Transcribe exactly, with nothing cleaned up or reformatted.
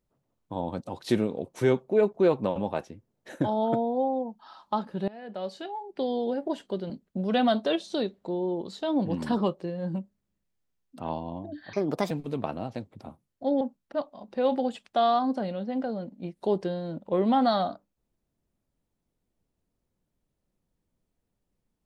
어 억지로 어 구역 꾸역꾸역 넘어가지. 어. 아 그래? 나 수영도 해 보고 싶거든. 물에만 뜰 수 있고 수영은 못 음. 하거든. 어. 아 못 하시는 분들 많아 생각보다. 어 벼 어 '배워 보고 싶다.' 항상 이런 생각은 있거든. 얼마나